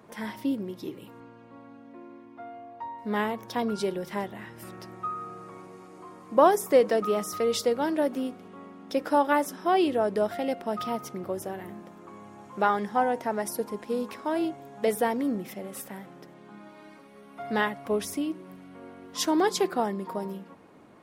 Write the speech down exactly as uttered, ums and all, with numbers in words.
تحویل میگیریم. مرد کمی جلوتر رفت. باز تعدادی از فرشتگان را دید که کاغذهایی را داخل پاکت میگذارند و آنها را توسط پیک‌هایی به زمین میفرستند. مرد پرسید: شما چه کار میکنید؟